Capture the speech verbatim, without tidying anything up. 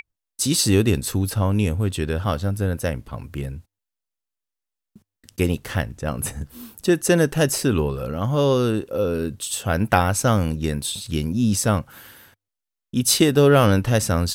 即使有点粗糙，你也会觉得他好像真的在你旁边给你看，这样子就真的太赤裸了。然后呃，传达上演演绎上，一切都让人太伤